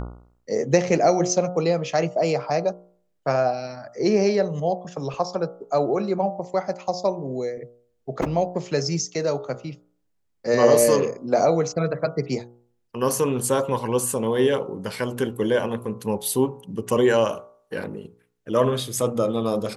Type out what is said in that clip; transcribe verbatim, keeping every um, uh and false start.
داخل اول سنه كليه مش عارف اي حاجه. فايه هي المواقف اللي حصلت، او قول لي موقف واحد حصل و... وكان موقف لذيذ كده وخفيف انا آه... اصلا لاول سنه دخلت فيها. انا اصلا من ساعه ما خلصت ثانويه ودخلت الكليه انا كنت مبسوط بطريقه، يعني اللي هو انا مش مصدق ان انا دخلت